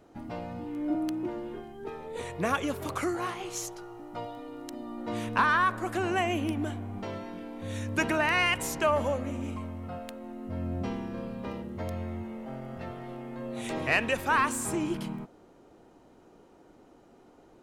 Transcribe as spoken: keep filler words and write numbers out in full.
Now if for Christ I proclaim the glad story, and if I seek